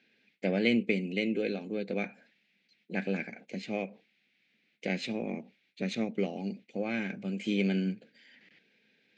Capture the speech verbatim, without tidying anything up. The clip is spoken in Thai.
แต่ว่าเล่นเป็นเล่นด้วยร้องด้วยแต่ว่าหลักๆอะจะชอบจะชอบจะชอบร้องเพราะว่าบางทีมัน